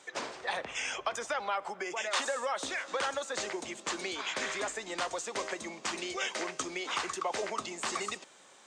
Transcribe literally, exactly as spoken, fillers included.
I just said Markube, she the rush, but I know she go give to me. If you are saying I was a weapon to me, to me, into Bako Hoodin,